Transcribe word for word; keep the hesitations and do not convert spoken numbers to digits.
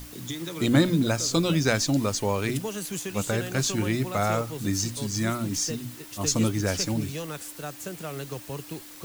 Et même la sonorisation de la soirée va être assurée par les étudiants ici en sonorisation.